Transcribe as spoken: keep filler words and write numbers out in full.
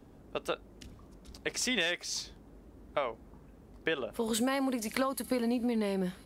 Wat de... Ik zie niks. Oh, pillen. Volgens mij moet ik die klote pillen niet meer nemen.